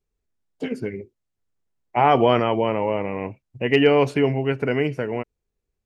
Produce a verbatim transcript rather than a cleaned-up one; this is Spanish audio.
Sí, sí. Ah, bueno, ah, bueno, bueno, no. Es que yo soy un poco extremista con eso.